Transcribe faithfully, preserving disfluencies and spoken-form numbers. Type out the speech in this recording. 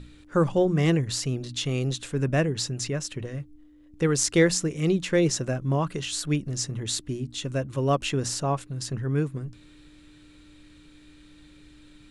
Her whole manner seemed changed for the better since yesterday. There was scarcely any trace of that mawkish sweetness in her speech, of that voluptuous softness in her movement.